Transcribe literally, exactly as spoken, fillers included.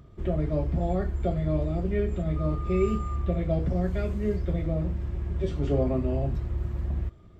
Donegal Park, Donegal Avenue, Donegal Quay, Donegal Park Avenue, Donegal, this goes on and on.